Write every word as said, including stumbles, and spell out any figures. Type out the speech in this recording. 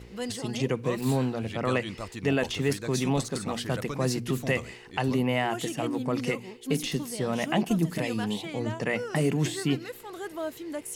in giro per il mondo. Le parole dell'arcivescovo di Mosca sono state quasi tutte allineate, salvo qualche eccezione. Anche gli ucraini, oltre ai russi